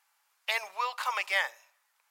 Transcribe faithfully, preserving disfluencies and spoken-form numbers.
and will come again.